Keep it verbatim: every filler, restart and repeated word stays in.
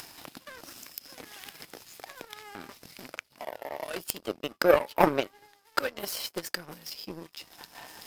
Oh, I see the big girl. Oh my goodness, this girl is huge.